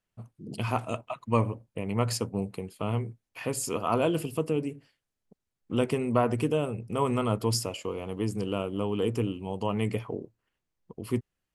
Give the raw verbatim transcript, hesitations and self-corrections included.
يحقق اكبر يعني مكسب ممكن، فاهم؟ بحس على الاقل في الفتره دي. لكن بعد كده ناوي ان انا اتوسع شويه يعني باذن الله، لو لقيت الموضوع نجح و... وفي